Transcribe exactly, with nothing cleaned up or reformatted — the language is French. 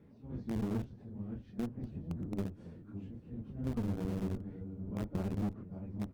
Excusez-moi, excusez-moi, j'ai l'impression que, que je suis quelqu'un, euh, ouais, par exemple, par exemple,